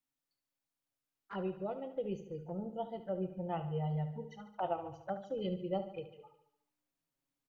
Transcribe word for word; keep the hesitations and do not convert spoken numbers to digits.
Habitualmente viste con un traje tradicional de Ayacucho para mostrar su identidad quechua.